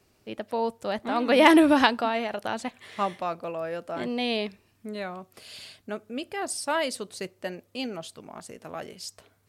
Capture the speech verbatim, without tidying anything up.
siitä puuttuu, että mm. onko jäänyt vähän kaihertaa se. Hampaankoloa jotain. Niin. Joo. No mikä sai sut sitten innostumaan siitä lajista?